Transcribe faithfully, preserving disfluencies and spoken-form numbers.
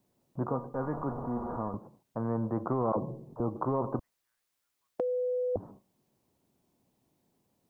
Because every good deed counts, and when they grow up, they'll grow up to